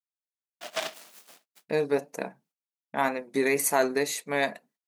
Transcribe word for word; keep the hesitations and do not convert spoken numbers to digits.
Elbette. Yani bireyselleşme